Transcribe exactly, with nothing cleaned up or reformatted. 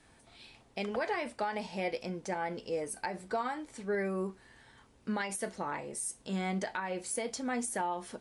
And what I've gone ahead and done is I've gone through my supplies and I've said to myself,